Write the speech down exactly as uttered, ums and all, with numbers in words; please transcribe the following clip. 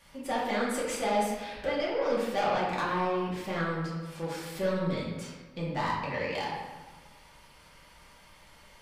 I found success, but I never really felt like I found fulfillment in that area.